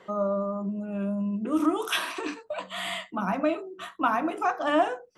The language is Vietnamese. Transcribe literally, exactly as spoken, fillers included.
ờ, đứa rước mãi mới mãi mới thoát ế.